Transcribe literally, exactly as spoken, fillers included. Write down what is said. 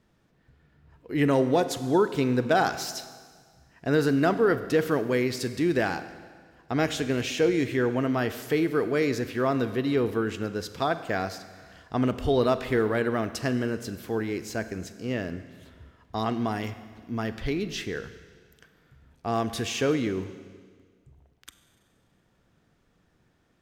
You know, what's working the best? And there's a number of different ways to do that. I'm actually going to show you here one of my favorite ways. If you're on the video version of this podcast, I'm going to pull it up here right around ten minutes and forty-eight seconds in on my, my page here um, to show you.